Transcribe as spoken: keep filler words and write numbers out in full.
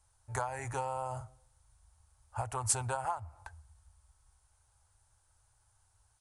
Geiger hat uns in der Hand.